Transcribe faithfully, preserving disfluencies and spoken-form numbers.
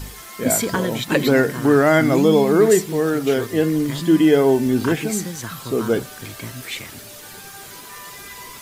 Yeah, so we're on a little early for the in-studio musicians, so that